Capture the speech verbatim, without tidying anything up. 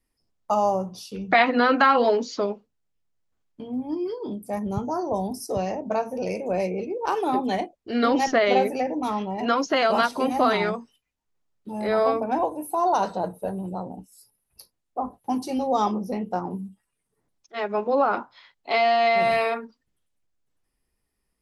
Pode. Fernando Alonso. Hum, Fernando Alonso é brasileiro, é ele? Ah, não, né? Ele Não não é sei. brasileiro, não, né? Não sei, eu Eu não acho que não é, não. acompanho. Não, eu não Eu, acompanho, mas eu ouvi falar já de Fernando Alonso. Bom, continuamos, então. é, vamos lá. É, É,